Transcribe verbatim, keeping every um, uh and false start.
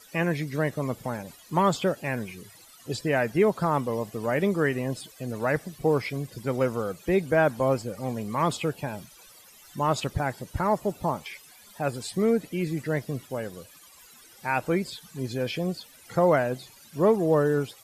energy drink on the planet, Monster Energy. It's the ideal combo of the right ingredients in the right proportion to deliver a big bad buzz that only Monster can. Monster packs a powerful punch, has a smooth, easy drinking flavor. Athletes, musicians, co-eds, road warriors,